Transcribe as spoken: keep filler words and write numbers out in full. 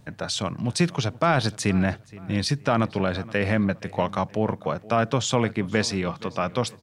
Ja tässä on. Mutta sitten kun sä pääset sinne, niin sitten aina tulee se, että ei hemmetti, kun alkaa purkua. Tai tuossa olikin vesijohto, tai tuosta